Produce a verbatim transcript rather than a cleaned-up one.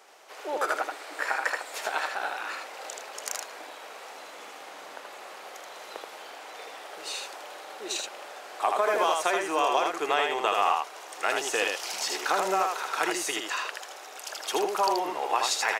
おかかったかかったよしよいしょ。かかればサイズは悪くないのだが、何せ時間がかかりすぎた。超過を伸ばしたい。